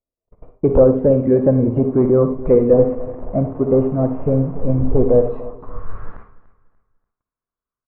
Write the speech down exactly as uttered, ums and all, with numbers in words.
It also includes a music video, trailers, and footage not seen in theaters.